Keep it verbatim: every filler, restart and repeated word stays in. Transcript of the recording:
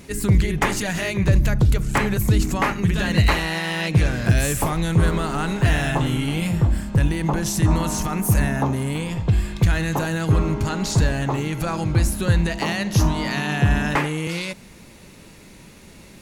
Ist und geht dich ja hängen, dein Taktgefühl ist nicht vorhanden wie deine Agents. Ey, fangen wir mal an, Annie. Dein Leben besteht nur aus Schwanz, Annie. Keine deiner runden Punch, Annie. Warum bist du in der Entry, Annie?